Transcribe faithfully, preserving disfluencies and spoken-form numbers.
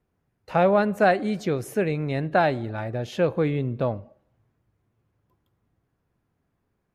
台湾在一九四零年代以来的社会运动